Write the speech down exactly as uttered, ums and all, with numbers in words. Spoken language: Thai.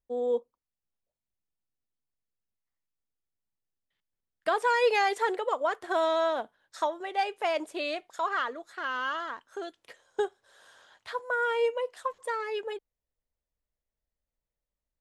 ก็ใช่ไงฉันก็บอกว่าเธอเขาไม่ได้เฟรนด์ชิพเขาหาลูกค้าคือคือทำไมไม่เข้าใจไม่